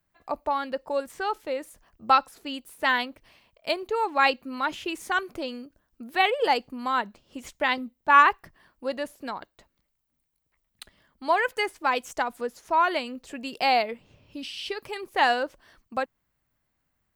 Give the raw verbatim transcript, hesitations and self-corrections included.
upon the cold surface, Buck's feet sank into a white mushy something very like mud. He sprang back with a snort. More of this white stuff was falling through the air. He shook himself, but